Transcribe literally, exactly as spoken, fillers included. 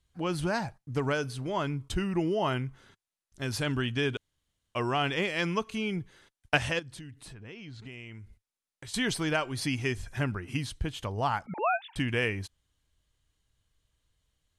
was that. The Reds won two to one as Hembree did a run. And looking ahead to today's game, seriously, that we see Heath Hembree. He's pitched a lot two days.